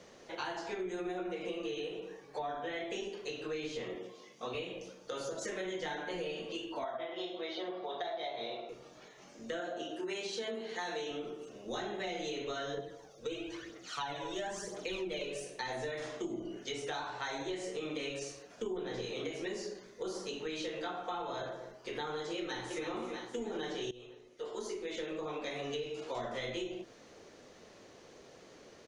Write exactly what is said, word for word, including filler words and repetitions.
आज के वीडियो में हम देखेंगे क्वाड्रेटिक इक्वेशन। ओके, तो सबसे पहले जानते हैं कि क्वाड्रेटिक इक्वेशन होता क्या है। The equation having one variable with highest index as a to, जिसका हाईएस्ट इंडेक्स टू होना चाहिए। इंडेक्स मींस उस इक्वेशन का पावर कितना होना चाहिए, मैक्सिमम टू होना चाहिए। तो उस इक्वेशन को हम कहेंगे क्वाड्रेटिक